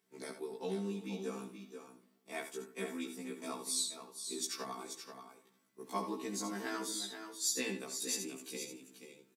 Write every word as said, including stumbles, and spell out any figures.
that will only be done after everything else is tried. Republicans on the House, stand up to Steve King.